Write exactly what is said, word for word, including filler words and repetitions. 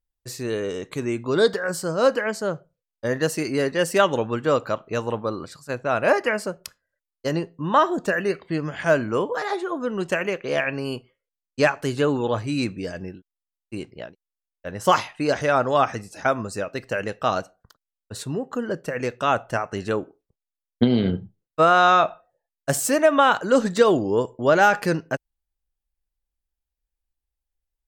كذا يقول ادعسه ادعسه يعني جالس جالس يضرب الجوكر يضرب الشخصيه الثانيه ادعسه يعني ما هو تعليق في محله ولا اشوف انه تعليق يعني يعطي جو رهيب يعني يعني يعني صح في احيان واحد يتحمس يعطيك تعليقات بس مو كل التعليقات تعطي جو. امم فالسينما له جو ولكن